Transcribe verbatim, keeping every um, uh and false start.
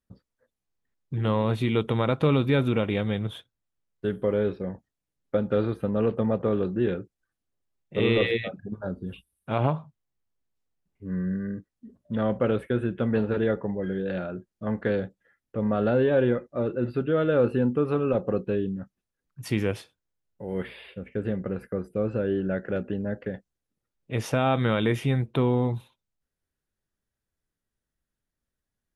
No, si lo tomara todos los días duraría menos. Sí, por eso. Pero entonces usted no lo toma todos los días, solo lo hace Eh, al gimnasio. ajá. Mm, no, pero es que sí también sería como lo ideal. Aunque tomarla a diario, ah, el suyo vale doscientos solo la proteína. Sisas. Uy, es que siempre es costosa y la creatina que Esa me vale ciento,